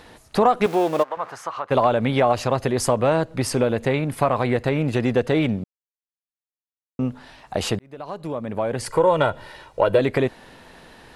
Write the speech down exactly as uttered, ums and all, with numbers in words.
تراقب منظمة الصحة العالمية عشرات الإصابات بسلالتين فرعيتين جديدتين الشديد العدوى من فيروس كورونا، وذلك